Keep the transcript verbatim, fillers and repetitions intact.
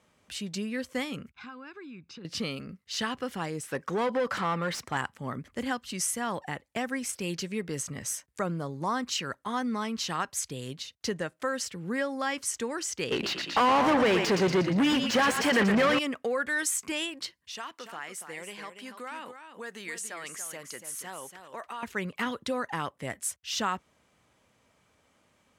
You do your thing, however you cha-ching. Shopify is the global commerce platform that helps you sell at every stage of your business. From the launch your online shop stage to the first real-life store stage, all the way to the did we just hit a million orders stage. Shopify's there to help you grow. Whether you're selling scented soap or offering outdoor outfits, Shop